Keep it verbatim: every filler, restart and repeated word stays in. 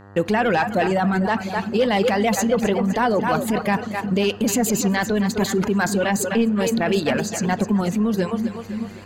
Pero claro, la actualidad manda y el alcalde ha sido preguntado acerca de ese asesinato en estas últimas horas en nuestra villa. El asesinato, como decimos, de